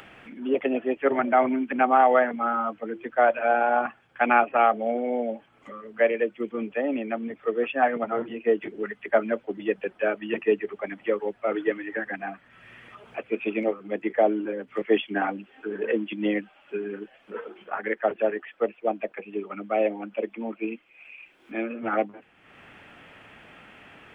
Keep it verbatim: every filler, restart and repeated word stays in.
Biyya keenya keessa hirmaannaa hundi namaa waa'ee poolitikaadhaa kanaasaa moo garee lachuutu hin ta'in namni profeshinaalii mana hojii kee jiru walitti qabne akkuma biyya adda addaa biyya kee jiru kana biyya Awurooppaa biyya Ameerikaa kana Association of Medical Professionals, Engineers, Agricultural Experts wanta akkasii jiru kana baay'ee wanta arginuu fi